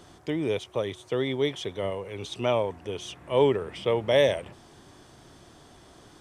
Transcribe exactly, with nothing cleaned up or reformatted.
through this place three weeks ago and smelled this odor so bad.